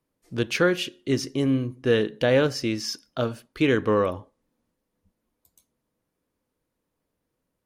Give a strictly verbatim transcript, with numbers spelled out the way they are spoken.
The church is in the Diocese of Peterborough.